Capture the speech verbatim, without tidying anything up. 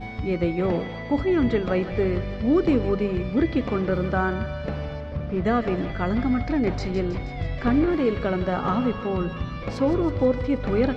எதையோ குகையொன்றில் வைத்து ஊதி ஊதி உருக்கிக் கொண்டிருந்தான். பிதாவின் களங்கமற்ற நெற்றியில் கண்ணாடியில் கலந்த ஆவி போல் சோர்வு போர்த்திய துயர